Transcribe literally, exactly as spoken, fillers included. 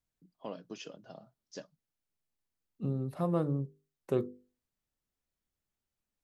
后来不喜欢他这样？嗯，他们的